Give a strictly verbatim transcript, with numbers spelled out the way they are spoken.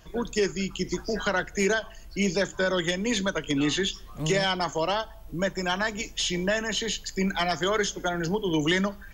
και διοικητικού χαρακτήρα οι δευτερογενείς μετακινήσεις mm. και αναφορά με την ανάγκη συνένεσης στην αναθεώρηση του κανονισμού του Δουβλίνου